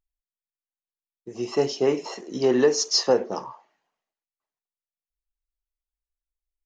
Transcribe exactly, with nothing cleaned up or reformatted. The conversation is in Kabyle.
Di takayt, yal ass ttfadeɣ.